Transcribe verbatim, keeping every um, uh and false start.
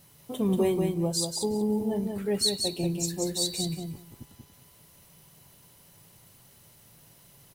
Autumn wind was cool and crisp against her skin.